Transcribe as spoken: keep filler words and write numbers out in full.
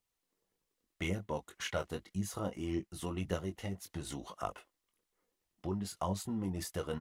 Baerbock stattet Israel Solidaritätsbesuch ab. Bundesaußenministerin